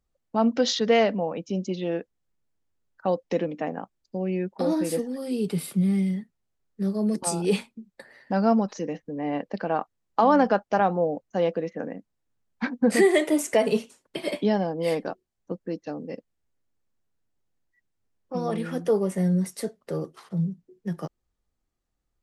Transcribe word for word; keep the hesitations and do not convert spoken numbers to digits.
ワンプッシュでもう一日中香ってるみたいな、そういう香ああ、す水です。ごいですね。長持はい。ち。長持ちですね。だから、合わなうん。かったらもう最悪ですよね。確かに。嫌な匂いがとっついちゃうんで。うあ、ありがん。とうございます。ちょっと、うん、なんか